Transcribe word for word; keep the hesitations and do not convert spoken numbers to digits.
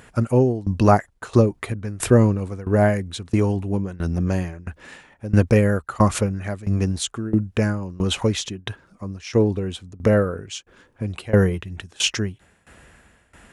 An old black cloak had been thrown over the rags of the old woman and the man, and the bare coffin, having been screwed down, was hoisted on the shoulders of the bearers and carried into the street.